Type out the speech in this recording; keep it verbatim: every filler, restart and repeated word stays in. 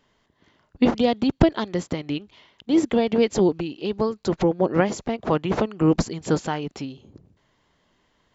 with their deepened understanding, these graduates would be able to promote respect for different groups in society